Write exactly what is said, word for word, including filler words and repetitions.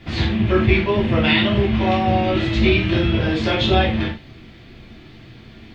for people from animal claws, teeth, and uh, such like.